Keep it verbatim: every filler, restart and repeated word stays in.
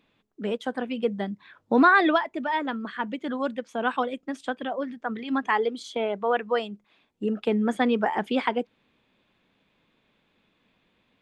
بقيت شاطرة فيه جدًا، ومع الوقت بقى لمّا حبيت الWord بصراحة ولقيت نفسي شاطرة، قُلت طب ليه ما اتعلمش PowerPoint يمكن مثلًا يبقى في حاجات